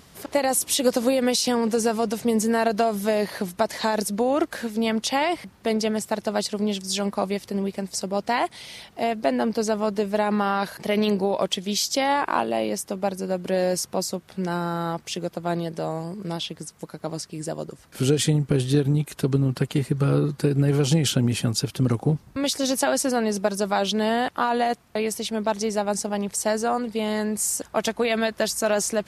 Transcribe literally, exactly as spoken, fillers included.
Teraz przygotowujemy się do zawodów międzynarodowych w Bad Harzburg w Niemczech. Będziemy startować również w Drzonkowie w ten weekend w sobotę. Będą to zawody w ramach treningu oczywiście, ale jest to bardzo dobry sposób na przygotowanie do naszych W K K W-owskich zawodów. Wrzesień, październik to będą takie chyba te najważniejsze miesiące w tym roku? Myślę, że cały sezon jest bardzo ważny, ale jesteśmy bardziej zaawansowani w sezon, więc oczekujemy też coraz lepszych